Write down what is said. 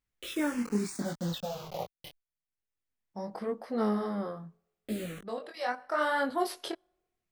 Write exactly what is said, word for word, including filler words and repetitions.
키한 보이스가 더 좋아하는 것 같아. 아, 그렇구나. 음. 너도 약간 허스키